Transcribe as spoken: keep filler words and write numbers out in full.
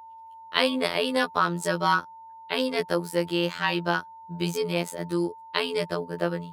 ꯑꯩꯅ ꯑꯩꯅ ꯄꯥꯝꯖꯕ, ꯑꯩꯅ ꯇꯧꯖꯒꯦ ꯍꯥꯏꯕ ꯕꯤꯖꯤꯅꯦꯁ ꯑꯗꯨ ꯑꯩꯅ ꯇꯧꯒꯗꯕꯅꯤ꯫